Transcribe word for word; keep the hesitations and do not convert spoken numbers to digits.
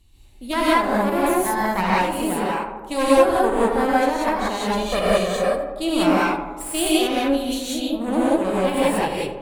यामध्ये सांगायला क्योटो प्रोटोकॉलच्या भाषांतर परिषद किंवा सी एम ई ची म्हणून ओळखले जाते.